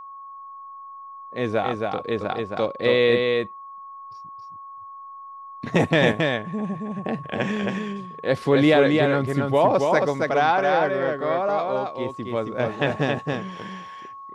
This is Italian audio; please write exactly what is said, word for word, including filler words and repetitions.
Esatto, esatto, esatto. E... È follia, è follia che non, che si, non possa si possa comprare, comprare la Coca-Cola o che, o si, che possa... si possa...